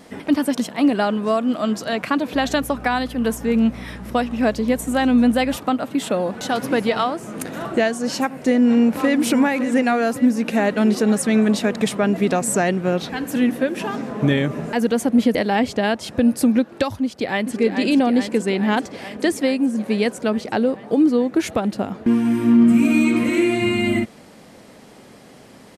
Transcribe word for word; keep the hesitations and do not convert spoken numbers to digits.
Ich bin tatsächlich eingeladen worden und äh, kannte Flashdance noch gar nicht und deswegen freue ich mich heute hier zu sein und bin sehr gespannt auf die Show. Wie schaut es bei dir aus? Ja, also ich habe den Film schon mal gesehen, aber das Musical halt noch nicht und deswegen bin ich heute gespannt, wie das sein wird. Kannst du den Film schauen? Nee. Also das hat mich jetzt erleichtert. Ich bin zum Glück doch nicht die Einzige, die, die ihn noch die nicht gesehen hat. Deswegen sind wir jetzt, glaube ich, alle umso gespannter.